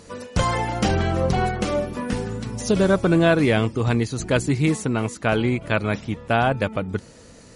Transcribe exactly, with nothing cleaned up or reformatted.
Saudara pendengar yang Tuhan Yesus kasihi, senang sekali karena kita dapat ber